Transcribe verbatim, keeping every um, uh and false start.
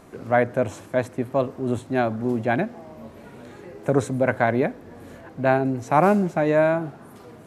Writers Festival khususnya Bu Janet terus berkarya, dan saran saya